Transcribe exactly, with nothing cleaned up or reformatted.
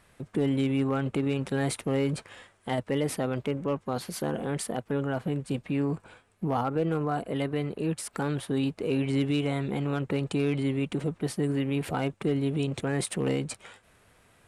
twelve G B one T B internal storage, Apple A seventeen Pro processor and Apple graphic G P U. Huawei Nova eleven, it comes with eight G B RAM and one twenty-eight G B, two fifty-six G B, five twelve G B internal storage.